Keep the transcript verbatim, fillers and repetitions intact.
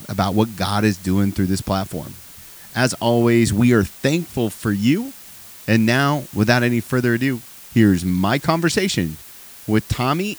about what God is doing through this platform. As always, we are thankful for you. And now, without any further ado, here's my conversation with Tommy